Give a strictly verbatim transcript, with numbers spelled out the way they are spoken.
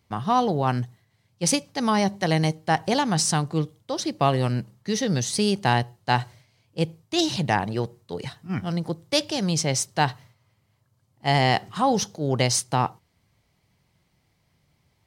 mä haluan. Ja sitten mä ajattelen, että elämässä on kyllä tosi paljon kysymys siitä, että, että tehdään juttuja. Mm. On niin kuin tekemisestä, äh, hauskuudesta,